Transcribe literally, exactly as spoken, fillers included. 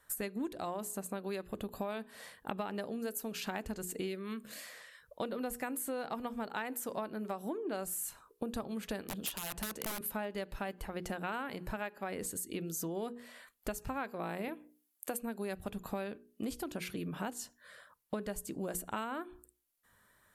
sehr gut aus, das Nagoya-Protokoll, aber an der Umsetzung scheitert es eben. Und um das Ganze auch nochmal einzuordnen, warum das unter Umständen scheitert, im Fall der Paitavitara in Paraguay ist es eben so, dass Paraguay das Nagoya-Protokoll nicht unterschrieben hat und dass die U S A